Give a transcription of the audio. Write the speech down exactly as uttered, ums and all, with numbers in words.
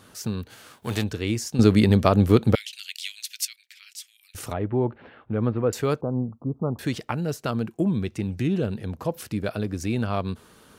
und in Dresden sowie in den baden-württembergischen Regierungsbezirken Karlsruhe und Freiburg. Und wenn man sowas hört, dann geht man natürlich anders damit um, mit den Bildern im Kopf, die wir alle gesehen haben.